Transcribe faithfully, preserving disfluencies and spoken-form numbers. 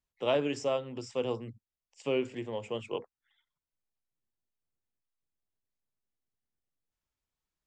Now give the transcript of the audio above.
Drei würde ich sagen, bis zweitausendzwölf lief noch SpongeBob.